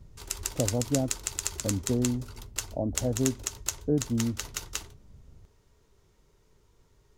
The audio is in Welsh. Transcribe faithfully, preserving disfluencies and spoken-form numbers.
traddodiad yn byw, ond hefyd y dydd.